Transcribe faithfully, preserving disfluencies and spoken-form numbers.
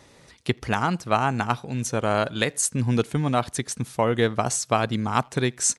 Geplant war nach unserer letzten hundertfünfundachtzigsten Folge, was war die Matrix,